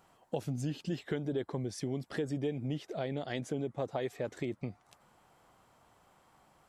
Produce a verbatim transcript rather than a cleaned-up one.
Offensichtlich könnte der Kommissionspräsident nicht eine einzelne Partei vertreten.